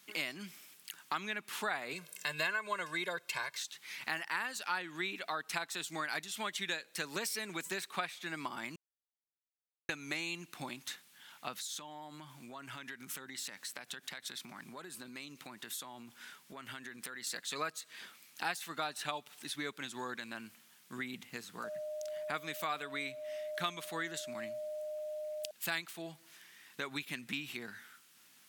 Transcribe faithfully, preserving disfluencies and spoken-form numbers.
in, I'm going to pray, and then I want to read our text. And as I read our text this morning, I just want you to, to listen with this question in mind. The main point of Psalm one thirty-six. That's our text this morning. What is the main point of Psalm one thirty-six? So let's ask for God's help as we open his word and then read his word. Heavenly Father, we come before you this morning, thankful that we can be here